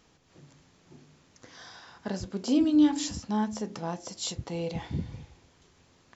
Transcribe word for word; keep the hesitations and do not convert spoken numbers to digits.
разбуди меня в шестнадцать двадцать четыре